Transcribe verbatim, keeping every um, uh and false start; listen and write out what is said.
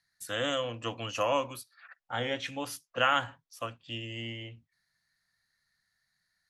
de alguns jogos. Aí eu ia te mostrar, só que